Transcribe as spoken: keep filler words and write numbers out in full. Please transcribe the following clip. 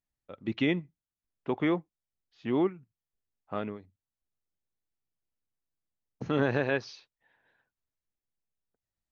بكين، طوكيو، سيول، هانوي. ماشي.